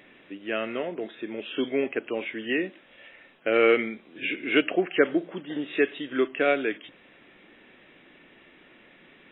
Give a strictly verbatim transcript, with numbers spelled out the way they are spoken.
il y a un an, donc c'est mon second quatorze juillet. Euh, je, je trouve qu'il y a beaucoup d'initiatives locales qui